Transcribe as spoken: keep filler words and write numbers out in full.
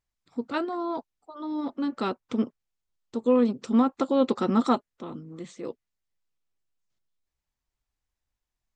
他の、この、なんか、と、ところに泊まったこととかなかったんですよ。